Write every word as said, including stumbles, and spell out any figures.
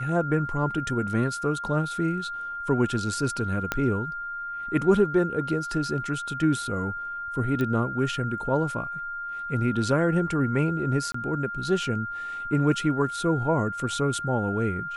had been prompted to advance those class fees, for which his assistant had appealed, it would have been against his interest to do so, for he did not wish him to qualify, and he desired him to remain in his subordinate position, in which he worked so hard for so small a wage.